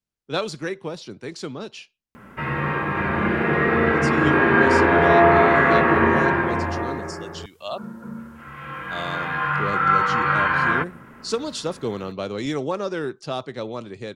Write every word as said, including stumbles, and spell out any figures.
That was a great question. Thanks so much. Let's see here. Let's let you up. Um, go ahead and let you up here. So much stuff going on, by the way. You know, one other topic I wanted to hit